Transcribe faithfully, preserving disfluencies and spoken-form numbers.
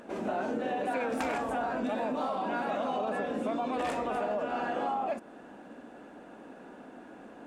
Sí, sí, vamos, vamos, vamos, vamos.